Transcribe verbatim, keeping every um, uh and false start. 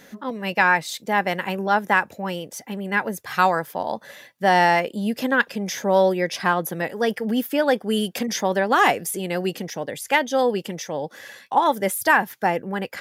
Oh my gosh, Devin, I love that point. I mean, that was powerful. The you cannot control your child's emo- like we feel like we control their lives. You know, we control their schedule, we control all of this stuff. But when it